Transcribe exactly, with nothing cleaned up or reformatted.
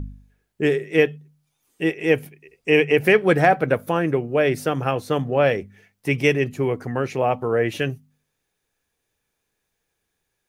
it, it if if it would happen to find a way somehow, some way to get into a commercial operation,